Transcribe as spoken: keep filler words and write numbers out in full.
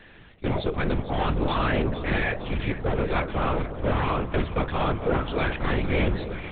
You can also find them online at youtube brother dot com or on Facebook on forward slash Green Games.